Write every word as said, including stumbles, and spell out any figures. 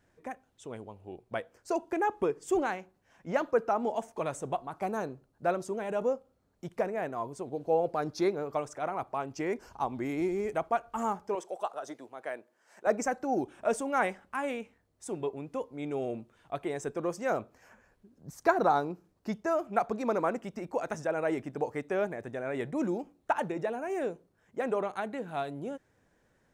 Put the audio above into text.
dekat Sungai Huanghu. Baik. So, kenapa sungai? Yang pertama, of course lah, sebab makanan. Dalam sungai ada apa? Ikan kan? So, korang pancing, kalau sekarang lah pancing, ambil, dapat, ah terus kokak kat situ, makan. Lagi satu, uh, sungai, air, sumber untuk minum. Okey, yang seterusnya. Sekarang, kita nak pergi mana-mana, kita ikut atas jalan raya. Kita bawa kereta, naik atas jalan raya. Dulu, tak ada jalan raya. Yang diorang ada hanya